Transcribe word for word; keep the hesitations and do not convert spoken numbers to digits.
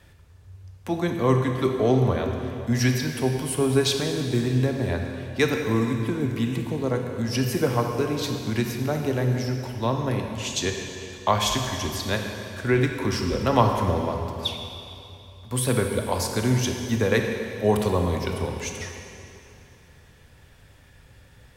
Bugün örgütlü olmayan, ücretini toplu sözleşmeyle belirlemeyen ya da örgütlü ve birlik olarak ücreti ve hakları için üretimden gelen gücünü kullanmayan işçi, açlık ücretine, kölelik koşullarına mahkum olmaktadır. Bu sebeple asgari ücret giderek ortalama ücret olmuştur.